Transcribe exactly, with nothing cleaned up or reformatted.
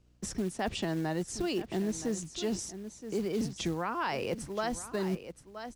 misconception that it's sweet, and this is just, it is dry. It's less than, it's less